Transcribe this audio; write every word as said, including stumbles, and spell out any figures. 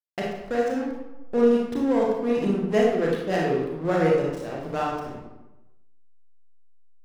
At present, only two or three inveterate fellows worry themselves about him.